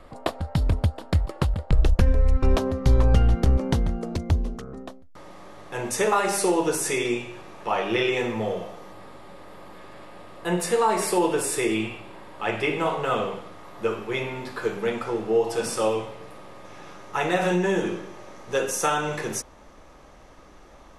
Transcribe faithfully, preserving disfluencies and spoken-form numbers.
Until I Saw the Sea by Lillian Moore. Until I saw the sea, I did not know that wind could wrinkle water so. I never knew that sun could